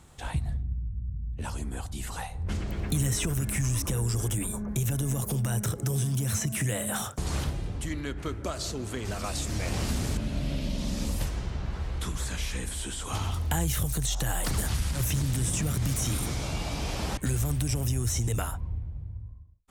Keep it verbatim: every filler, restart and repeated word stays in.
Jane, la rumeur dit vrai. Il a survécu jusqu'à aujourd'hui et va devoir combattre dans une guerre séculaire. Tu ne peux pas sauver la race humaine. Tout s'achève ce soir. I, Frankenstein, un film de Stuart Beattie. Le vingt-deux janvier au cinéma.